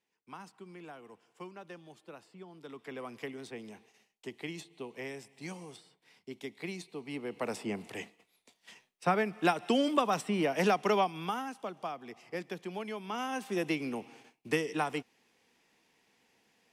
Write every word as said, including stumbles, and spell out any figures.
Más que un milagro, fue una demostración de lo que el Evangelio enseña, que Cristo es Dios y que Cristo vive para siempre. ¿Saben? La tumba vacía es la prueba más palpable, el testimonio más fidedigno de la victoria.